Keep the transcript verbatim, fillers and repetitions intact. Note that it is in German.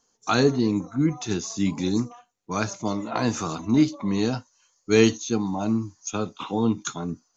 All den Gütesiegeln weiß man einfach nicht mehr, welchem man vertrauen kann.